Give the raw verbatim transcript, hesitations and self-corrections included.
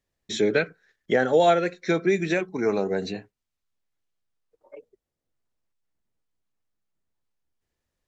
söyler. Yani o aradaki köprüyü güzel kuruyorlar bence.